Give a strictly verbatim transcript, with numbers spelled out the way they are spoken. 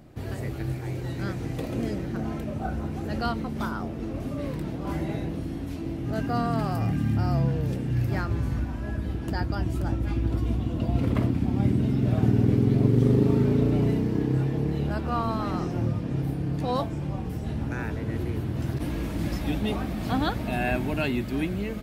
ใส่ตะไคร้อ่ะหนึ่งค่ะแล้วก็ข้าวเปล่าแล้วก็เอายำดากอนสลัดแล้วก็โค้กบ้าเลยนะนี่ Excuse me? Uh-huh. Uh, what are you doing here?